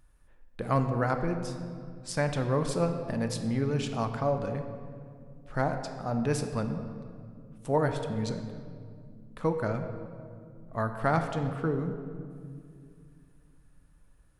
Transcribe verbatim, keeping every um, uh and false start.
Down the rapids, Santa Rosa and its mulish alcalde, Pratt on discipline, forest music, Coca, our craft and crew,